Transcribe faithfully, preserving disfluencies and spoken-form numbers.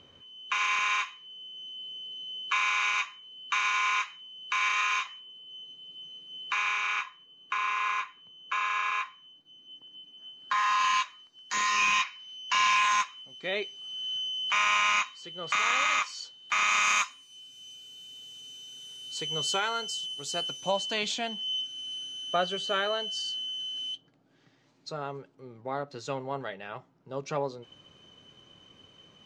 Okay. Signal silence. Signal silence. Reset the pulse station. Buzzer silence. So I'm wired up to zone one right now. No troubles in